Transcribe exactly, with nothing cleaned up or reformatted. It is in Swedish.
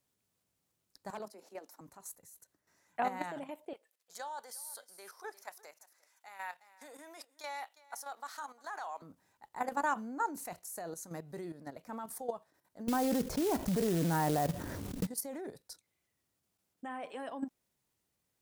Det här låter ju helt fantastiskt. Ja, visst är det häftigt? Ja, det är, så, det är sjukt häftigt. Eh, hur, hur mycket, alltså vad, vad handlar det om? Är det varannan fettcell som är brun eller kan man få en majoritet bruna eller hur ser det ut? Nej, om